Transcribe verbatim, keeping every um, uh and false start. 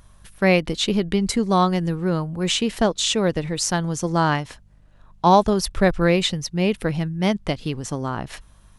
afraid that she had been too long in the room where she felt sure that her son was alive. All those preparations made for him meant that he was alive.